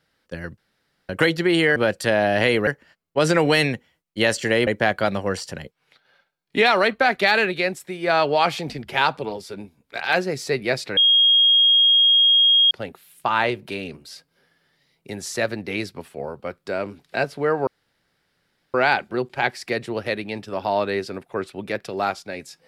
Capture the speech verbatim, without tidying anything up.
there. Uh, great to be here, but uh, hey, wasn't a win yesterday. Right back on the horse tonight. Yeah, right back at it against the uh, Washington Capitals. And as I said yesterday, playing five games in seven days before, but um, that's where we're, we're at. Real packed schedule heading into the holidays. And of course, we'll get to last night's